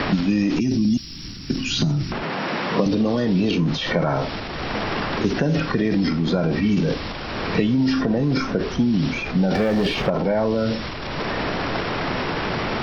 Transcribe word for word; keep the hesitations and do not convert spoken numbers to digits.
de hedonismo santo, quando não é mesmo descarado. De tanto querermos gozar a vida, caímos que nem os patinhos na velha esparrela